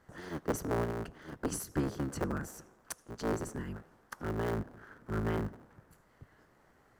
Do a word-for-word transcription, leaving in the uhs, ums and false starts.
this morning be speaking to us. In Jesus' name, amen. Amen.